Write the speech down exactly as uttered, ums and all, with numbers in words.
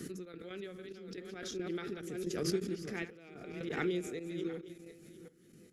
und so, dann wollen die auch wirklich mit dir quatschen, die machen das jetzt nicht aus Höflichkeit oder wie die Amis irgendwie so